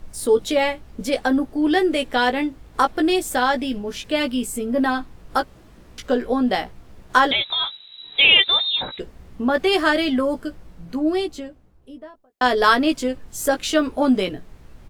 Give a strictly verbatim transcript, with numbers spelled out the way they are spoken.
सोचेआ जे अनुकूलन दे कारण अपने साह् दी मुश्कै गी सिंघना मुश्कल होंदा ऐ। मते हारे लोक दुएं च इदा पता लाने च सक्षम होंदे न।